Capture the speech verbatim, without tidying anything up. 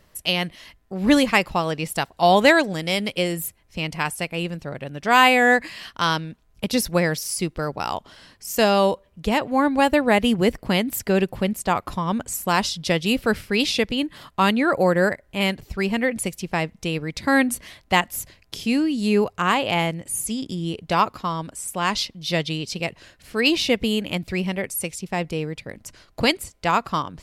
and really high quality stuff. All their linen is fantastic. I even throw it in the dryer. Um, it just wears super well. So get warm weather ready with Quince. Go to quince.com slash judgy for free shipping on your order and three hundred sixty-five day returns. That's Q-U-I-N-C-E dot com slash judgy to get free shipping and three hundred sixty-five day returns. Quince dot com.